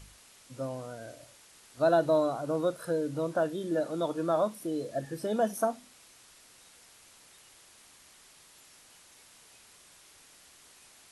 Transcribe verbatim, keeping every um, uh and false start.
dans euh, voilà dans dans votre dans ta ville au nord du Maroc, c'est Al-Hoceima, c'est ça?